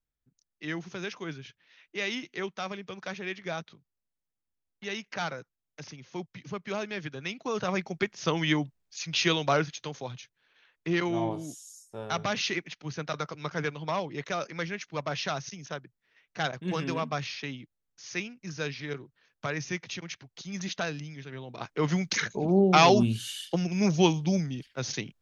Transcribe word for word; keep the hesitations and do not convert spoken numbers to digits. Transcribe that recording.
Eu fui fazer as coisas. E aí eu tava limpando caixa de areia de gato. E aí, cara, assim, foi, o pi- foi a pior da minha vida. Nem quando eu tava em competição e eu sentia lombar, eu senti tão forte. Eu Nossa. abaixei, tipo, sentado numa cadeira normal, e aquela, imagina, tipo, abaixar assim, sabe? Cara, quando eu Uhum. abaixei, sem exagero, parecia que tinham, tipo, quinze estalinhos na minha lombar. Eu vi um, al- Ui. um, num volume, assim.